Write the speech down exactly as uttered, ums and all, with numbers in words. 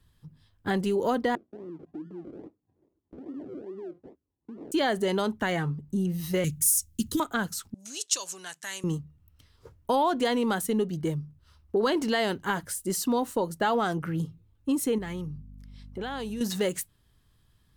and the other see as dem don tie am, e vex. E come ask, which of una tie me? All the animals say no be them. But when the lion asked, the small fox, that one agree. He say na him. The lion use vex